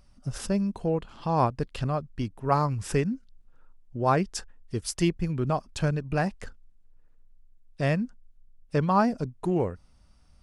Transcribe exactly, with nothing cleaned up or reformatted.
A thing called hard that cannot be ground thin, white if steeping will not turn it black? And am I a gourd?